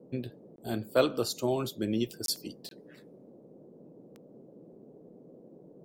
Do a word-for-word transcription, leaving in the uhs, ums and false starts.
and felt the stones beneath his feet.